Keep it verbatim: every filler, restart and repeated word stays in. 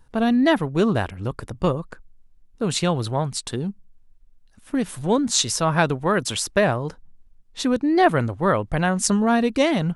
but I never will let her look at the book, though she always wants to. For if once she saw how the words are spelled, she would never in the world pronounce them right again.